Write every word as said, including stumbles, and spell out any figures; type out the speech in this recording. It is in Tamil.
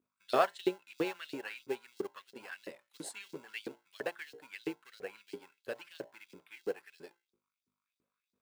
டார்ஜிலிங் இமயமலை ரயில்வேயின் ஒரு பகுதியான குர்சியோங் நிலையம் வடகிழக்கு எல்லைப்புற ரயில்வேயின் கதிகார் பிரிவின் கீழ் வருகிறது.